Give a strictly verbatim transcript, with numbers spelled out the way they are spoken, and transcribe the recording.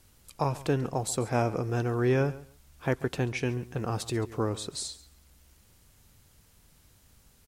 often also have amenorrhea, hypertension, and osteoporosis.